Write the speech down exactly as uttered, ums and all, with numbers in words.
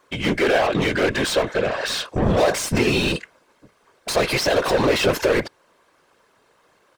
you get out and you go do something else. What's the, it's like you said, a culmination of thirty